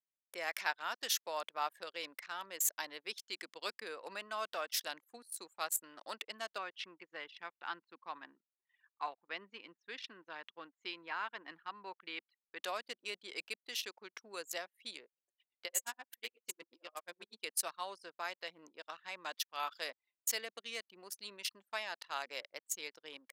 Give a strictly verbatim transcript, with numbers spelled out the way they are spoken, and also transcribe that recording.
Der Karatesport war für Rem Karmis eine wichtige Brücke, um in Norddeutschland Fuß zu fassen und in der deutschen Gesellschaft anzukommen. Auch wenn sie inzwischen seit rund zehn Jahren in Hamburg lebt, bedeutet ihr die ägyptische Kultur sehr viel. Deshalb pflegt sie mit ihrer Familie zu Hause weiterhin ihre Heimatsprache, zelebriert die muslimischen Feiertage, erzählt Rem